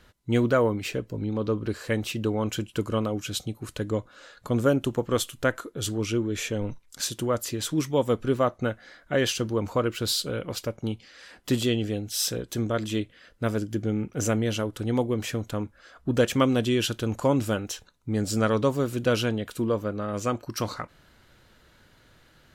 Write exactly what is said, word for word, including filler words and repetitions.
Nie udało mi się, pomimo dobrych chęci, dołączyć do grona uczestników tego konwentu. Po prostu tak złożyły się sytuacje służbowe, prywatne, a jeszcze byłem chory przez ostatni tydzień, więc tym bardziej, nawet gdybym zamierzał, to nie mogłem się tam udać. Mam nadzieję, że ten konwent, międzynarodowe wydarzenie Cthulhu'owe na Zamku Czocha,